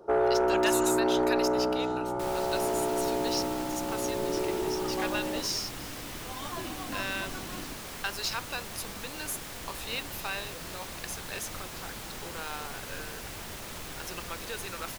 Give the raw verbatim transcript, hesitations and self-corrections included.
Ich, an das ist, Menschen kann ich nicht gehen lassen. Also das ist, ist für mich, das passiert nicht, geht nicht. Ich kann dann nicht, ähm, also ich habe dann zumindest auf jeden Fall noch S M S-Kontakt oder, äh, also nochmal Wiedersehen oder